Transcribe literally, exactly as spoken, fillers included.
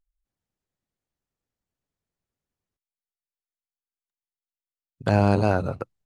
آه لا لا لا.